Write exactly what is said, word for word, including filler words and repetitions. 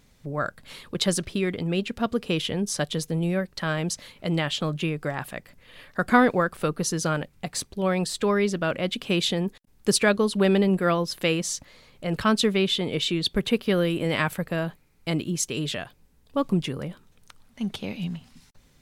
work, which has appeared in major publications such as the New York Times and National Geographic. Her current work focuses on exploring stories about education, the struggles women and girls face, and conservation issues, particularly in Africa and East Asia. Welcome, Julia. Thank you, Amy.